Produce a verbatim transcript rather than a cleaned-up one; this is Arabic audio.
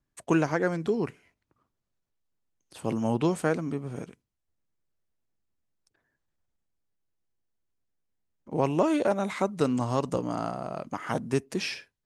في كل حاجة من دول. فالموضوع فعلا بيبقى فارق. والله انا لحد النهارده ما ما حددتش.